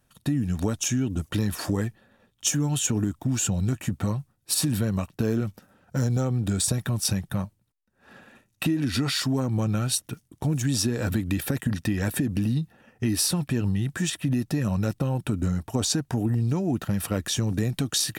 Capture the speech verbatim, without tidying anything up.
une voiture de plein fouet, tuant sur le coup son occupant, Sylvain Martel, un homme de cinquante-cinq ans. Qu'il Joshua Monast conduisait avec des facultés affaiblies et sans permis puisqu'il était en attente d'un procès pour une autre infraction d'intoxication